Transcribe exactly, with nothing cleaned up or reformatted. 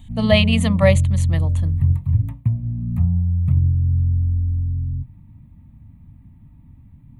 The ladies embraced Miss Middleton.